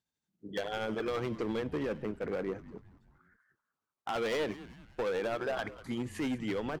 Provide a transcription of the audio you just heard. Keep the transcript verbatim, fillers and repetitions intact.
Ya de los instrumentos ya te encargarías tú. A ver, poder hablar quince idiomas